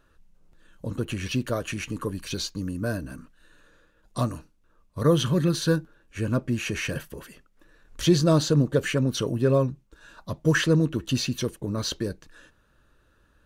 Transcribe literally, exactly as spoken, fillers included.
On totiž říká číšníkovi křestním jménem. Ano, rozhodl se, že napíše šéfovi. Přizná se mu ke všemu, co udělal, a pošle mu tu tisícovku nazpět.